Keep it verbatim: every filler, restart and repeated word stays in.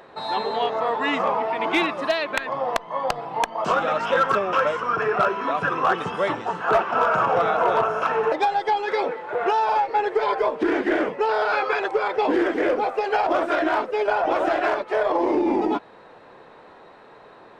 Number one for a reason. We finna get it today, baby. Y'all stay tuned, baby. Y'all finna win this greatness. Let go, let go, let go. Blood, man, the ground, go. Blood, man, the ground, go. What's that now? What's that now? What's that now? What's that now? Kill.